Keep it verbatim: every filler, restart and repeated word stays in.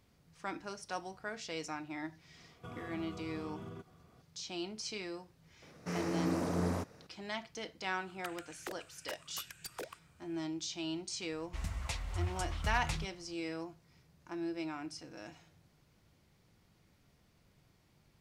front post double crochets on here. You're going to do chain two and then connect it down here with a slip stitch, and then chain two. And what that gives you, I'm moving on to the